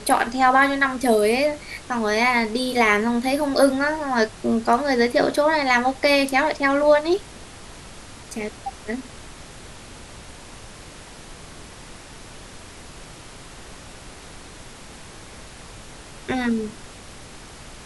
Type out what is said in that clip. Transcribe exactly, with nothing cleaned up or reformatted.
chọn theo bao nhiêu năm trời ấy, xong rồi à, đi làm xong thấy không ưng á, xong rồi có người giới thiệu chỗ này làm ok, khéo lại theo luôn ý. Chả biết. Ừ.